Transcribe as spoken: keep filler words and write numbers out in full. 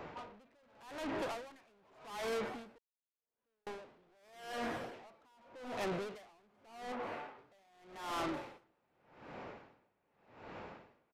I like to, I want to inspire people to wear a costume and be their own self. And um,